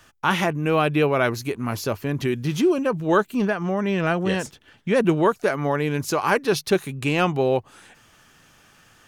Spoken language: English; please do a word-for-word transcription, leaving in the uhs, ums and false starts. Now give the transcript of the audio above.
I had no idea what I was getting myself into. Did you end up working that morning? And I went, yes. You had to work that morning. And so I just took a gamble.